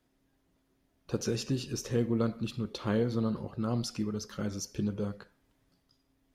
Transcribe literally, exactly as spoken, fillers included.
Tatsächlich ist Helgoland nicht nur Teil, sondern auch Namensgeber des Kreises Pinneberg.